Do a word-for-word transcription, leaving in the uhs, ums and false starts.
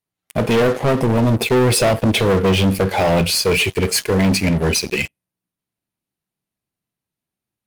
At the airport, the woman threw herself into revision for college so she could experience university.